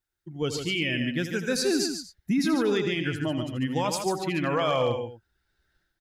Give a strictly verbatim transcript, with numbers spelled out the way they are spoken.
was he in? Because this is these are really dangerous moments when you've lost fourteen in a row.